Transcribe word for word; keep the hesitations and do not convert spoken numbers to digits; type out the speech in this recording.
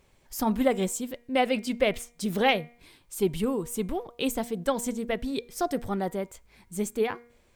Sans bulle agressive, mais avec du peps, du vrai. C'est bio, c'est bon et ça fait danser tes papilles sans te prendre la tête. Zestea ?